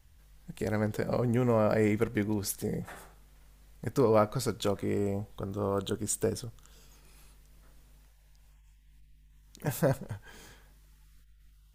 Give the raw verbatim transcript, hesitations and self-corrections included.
Chiaramente ognuno ha i propri gusti. E tu a cosa giochi quando giochi steso?